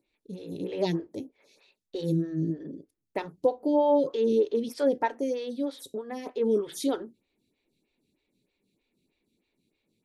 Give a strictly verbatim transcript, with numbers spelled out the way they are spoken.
eh, elegante. Em, tampoco eh, he visto de parte de ellos una evolución.